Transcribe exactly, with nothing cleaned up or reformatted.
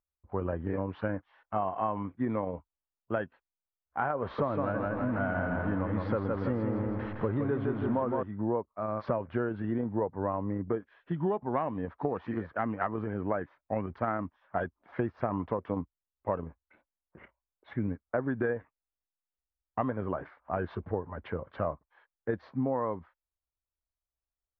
For like, you know what I'm saying? Uh, um, you know, like, I have a son, right? And, you know, he's seventeen, but he lives with his mother. He grew up uh, South Jersey. He didn't grow up around me, but he grew up around me, of course. He was, I mean, I was in his life all the time. I FaceTime and talk to him, pardon me, excuse me, every day. I'm in his life. I support my child. It's more of,